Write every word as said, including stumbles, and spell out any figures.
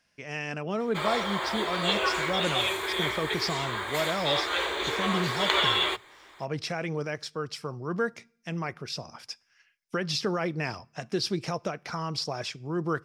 And I want to invite you to our next webinar. It's going to focus on what else? Defending health data. I'll be chatting with experts from Rubrik and Microsoft. Register right now at thisweekhealth.com slash Rubrik